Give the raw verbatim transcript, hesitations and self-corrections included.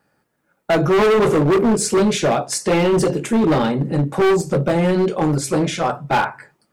A girl with a wooden slingshot stands at the tree line and pulls the band on the slingshot back.